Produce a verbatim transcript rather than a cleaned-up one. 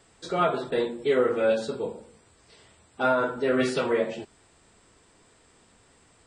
described as being irreversible. Um, there is some reaction.